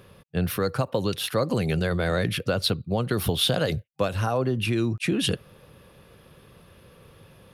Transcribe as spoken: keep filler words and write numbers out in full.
And for a couple that's struggling in their marriage, that's a wonderful setting. But how did you choose it?